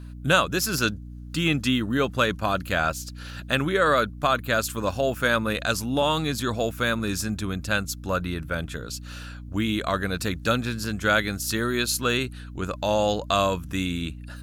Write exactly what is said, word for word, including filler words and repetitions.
No, this is a D and D Real Play podcast, and we are a podcast for the whole family as long as your whole family is into intense, bloody adventures. We are going to take Dungeons and Dragons seriously with all of the